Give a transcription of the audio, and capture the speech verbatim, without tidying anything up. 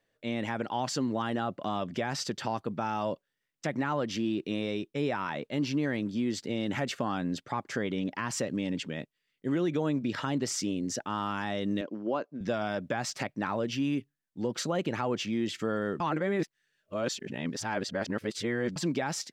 and have an awesome lineup of guests to talk about technology, A I, engineering used in hedge funds, prop trading, asset management, and really going behind the scenes on what the best technology looks like and how it's used for. Oh, maybe uh, your name is Travis Best interface here. Some guests